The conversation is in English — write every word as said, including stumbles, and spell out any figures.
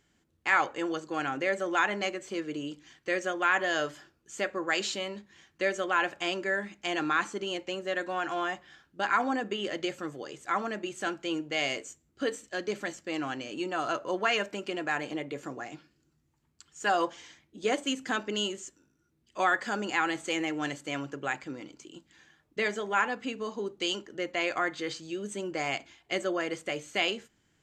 out in what's going on. There's a lot of negativity. There's a lot of separation. There's a lot of anger, animosity, and things that are going on. But I want to be a different voice. I want to be something that puts a different spin on it, you know, a, a way of thinking about it in a different way. So, yes, these companies are coming out and saying they want to stand with the Black community. There's a lot of people who think that they are just using that as a way to stay safe,